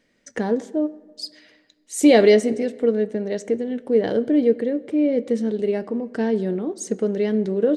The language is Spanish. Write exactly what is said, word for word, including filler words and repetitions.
Descalzos. Sí, habría sitios por donde tendrías que tener cuidado, pero yo creo que te saldría como callo, ¿no? Se pondrían duros.